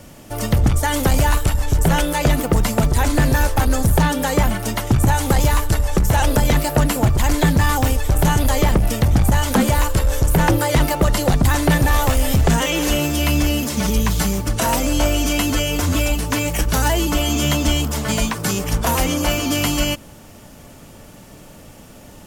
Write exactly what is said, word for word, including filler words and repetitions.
Sangaya, sangaya ke body watana na pano sangaya, sangaya, sangaya ke body watana nawe, sangaya, sangaya, sangaya ke body watana nawe. Ay ye ye ye ye, ay ye ye ye ye ye, ay ye ye ye ye ye, ay ye ye ye.